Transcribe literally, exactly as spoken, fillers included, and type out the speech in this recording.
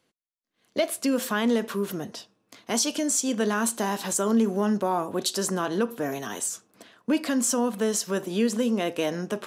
Let's do a final improvement. As you can see, the last staff has only one bar, which does not look very nice. We can solve this with using again the